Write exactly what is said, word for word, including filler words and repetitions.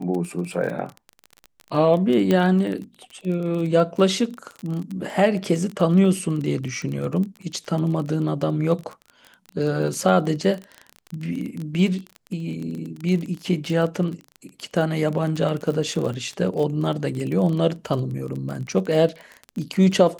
bu hususa ya? Abi yani e, yaklaşık m- herkesi tanıyorsun diye düşünüyorum. Hiç tanımadığın adam yok. E, sadece bir, bir, e, bir iki Cihat'ın iki tane yabancı arkadaşı var işte. Onlar da geliyor. Onları tanımıyorum ben çok. Eğer iki üç hafta